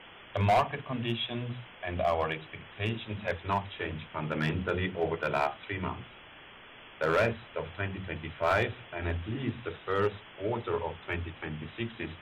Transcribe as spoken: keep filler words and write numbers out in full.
The market conditions and our expectations have not changed fundamentally over the last three months. The rest of twenty twenty-five and at least the first quarter of twenty twenty-six is